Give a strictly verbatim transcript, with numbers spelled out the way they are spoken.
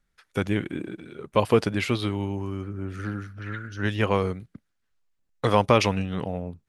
T'as des, euh, parfois, tu as des choses où euh, je, je- je vais lire euh, vingt pages en une, en,